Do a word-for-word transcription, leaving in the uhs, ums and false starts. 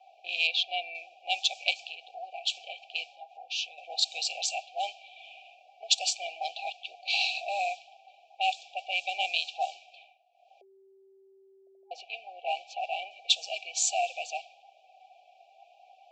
és nem, nem csak egy-két órás vagy egy-két napos rossz közérzet van. Most ezt nem mondhatjuk, mert tetejében nem így van. Az immunrendszeren és az egész szervezet